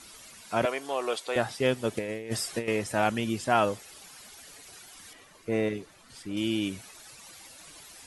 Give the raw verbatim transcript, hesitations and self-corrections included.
Ahora mismo lo estoy haciendo, que es eh, salami guisado. Eh, sí,